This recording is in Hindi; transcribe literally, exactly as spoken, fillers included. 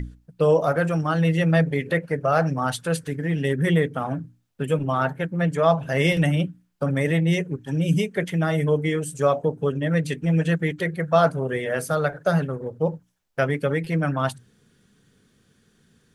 तो अगर जो मान लीजिए मैं बीटेक के बाद मास्टर्स डिग्री ले भी लेता हूँ, तो जो मार्केट में जॉब है ही नहीं, तो मेरे लिए उतनी ही कठिनाई होगी उस जॉब को खोजने में जितनी मुझे बीटेक के बाद हो रही है। ऐसा लगता है लोगों को कभी कभी कि मैं मास्टर